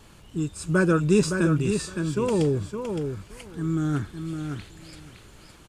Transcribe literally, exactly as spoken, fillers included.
It's better this better than this. this than so, this. so I'm, uh, I'm uh,